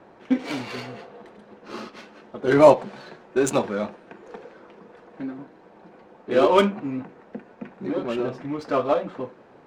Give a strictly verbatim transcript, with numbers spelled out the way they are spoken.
Habt ihr überhaupt? Da ist noch wer. Genau. Ja, unten. Ja, das muss da rein.